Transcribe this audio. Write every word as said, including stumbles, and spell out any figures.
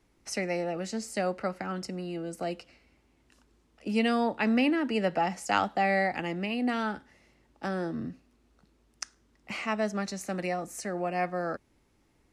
yesterday that was just so profound to me. It was like, you know, I may not be the best out there, and I may not um have as much as somebody else or whatever,